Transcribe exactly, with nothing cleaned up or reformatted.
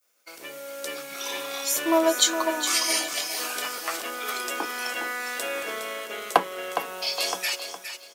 С молочком.